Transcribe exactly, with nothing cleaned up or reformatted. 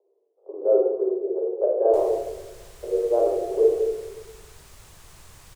some notes which he had set down and examined with him.